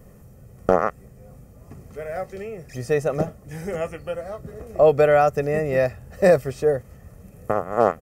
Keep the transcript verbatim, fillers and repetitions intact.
Better out than in. Did you say something, man? I said better out than in. Oh, better out than in? Yeah, yeah, for sure.